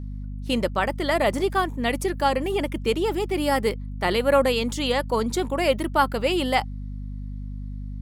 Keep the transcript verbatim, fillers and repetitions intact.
இந்த படத்துல ரஜினிகாந்த் நடிச்சிருக்காருன்னு எனக்கு தெரியவே தெரியாது. தலைவரோட என்ட்ரிய கொஞ்சம் கூட எதிர்பார்க்கவே இல்ல.